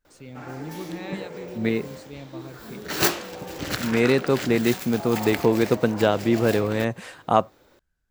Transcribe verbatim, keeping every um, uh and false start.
बॉलीवुड है या फिर मे दूसरे हैं बाहर के? मेरे तो प्लेलिस्ट में तो देखोगे तो पंजाबी भरे हुए हैं आप।